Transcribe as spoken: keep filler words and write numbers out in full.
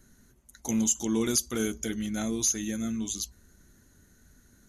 Con los colores predeterminados se llenan los espacios.